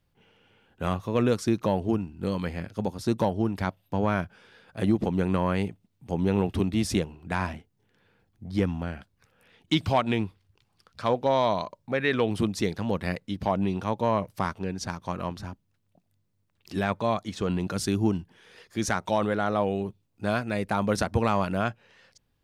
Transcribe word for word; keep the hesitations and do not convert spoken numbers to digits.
เนาะเขาก็เลือกซื้อกองหุ้นนึกออกไหมฮะเขาบอกเขาซื้อกองหุ้นครับเพราะว่าอายุผมยังน้อยผมยังลงทุนที่เสี่ยงได้เยี่ยมมากอีกพอร์ตนึงเขาก็ไม่ได้ลงทุนเสี่ยงทั้งหมดฮะอีกพอร์ตนึงเขาก็ฝากเงินสหกรณ์ออมทรัพย์แล้วก็อีกส่วนหนึ่งก็ซื้อหุ้นคือสหกรณ์เวลาเรานะในตามบริษัทพวกเราอ่ะนะ